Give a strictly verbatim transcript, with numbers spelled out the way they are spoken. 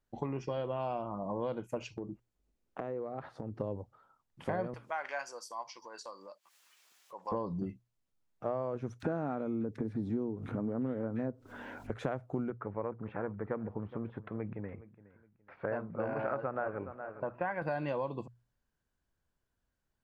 وكل شويه بقى اغير الفرش كله. ايوه احسن طبعا. فاهم. بتتباع جاهزه بس ما اعرفش كويسه ولا لا كفرات دي. اه شفتها على التلفزيون كانوا بيعملوا اعلانات، مش عارف كل الكفرات مش عارف بكام، ب خمسمية ستمية جنيه. فاهم. طب مش اصلا اغلى. طب في حاجه ثانيه برضه